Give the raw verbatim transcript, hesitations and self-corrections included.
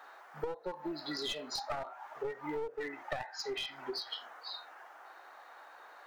Both of these decisions are reviewable taxation decisions.